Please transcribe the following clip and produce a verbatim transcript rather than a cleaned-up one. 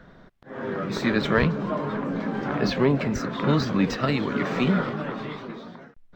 You see this ring? This ring can supposedly tell you what you're feeling.